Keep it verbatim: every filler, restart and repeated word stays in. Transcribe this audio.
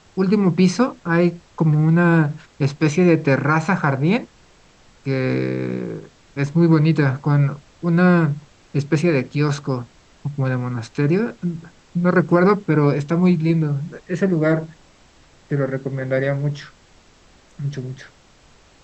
último piso hay como una especie de terraza jardín que es muy bonita, con una especie de kiosco como de monasterio. No recuerdo, pero está muy lindo. Ese lugar te lo recomendaría mucho, mucho, mucho.